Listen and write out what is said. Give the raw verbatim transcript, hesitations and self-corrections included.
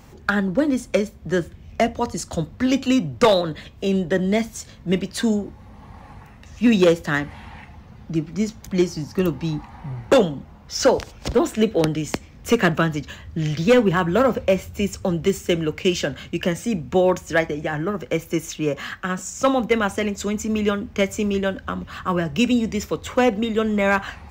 And when this is, the airport is completely done in the next maybe two few years time, the, this place is going to be boom. So don't sleep on this. Take advantage. Here we have a lot of estates on this same location. You can see boards right there. Yeah, a lot of estates here, and some of them are selling twenty million, thirty million, um, and we are giving you this for twelve million naira